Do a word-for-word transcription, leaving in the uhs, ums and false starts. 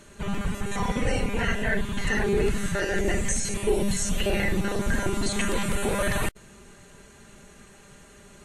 Only Leonard Tammy for the next school scandal comes to report.